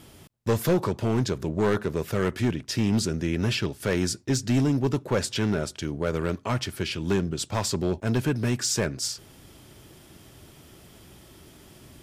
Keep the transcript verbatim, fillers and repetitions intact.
The focal point of the work of the therapeutic teams in the initial phase is dealing with the question as to whether an artificial limb is possible and if it makes sense.